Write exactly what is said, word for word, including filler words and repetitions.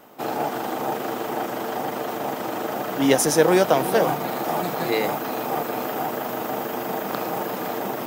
Y hace ese ruido tan feo. Sí.